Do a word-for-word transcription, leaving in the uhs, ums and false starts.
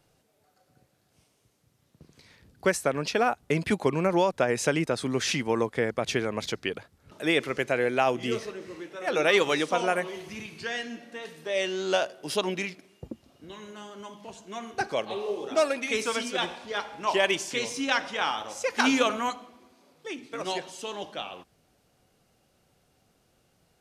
Questa non ce l'ha e in più con una ruota è salita sullo scivolo che accede al marciapiede. Lei è il proprietario dell'Audi. Io sono il proprietario. E allora io voglio sono parlare. Il dirigente del. Sono un dirigente. Non, non posso. Non... D'accordo. Allora, non lo indirizzo verso di... chia... no, chiarissimo. Che sia chiaro. Sia io non. Lei però no, sia... sono calmo.